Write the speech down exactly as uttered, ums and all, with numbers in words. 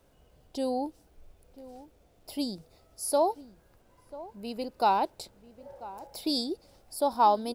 two, three. So we will cut three. So how many